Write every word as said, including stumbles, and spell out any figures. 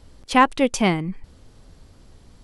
Chapter ten.